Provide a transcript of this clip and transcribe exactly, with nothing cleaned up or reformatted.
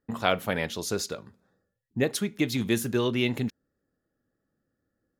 cloud financial system. NetSuite gives you visibility and control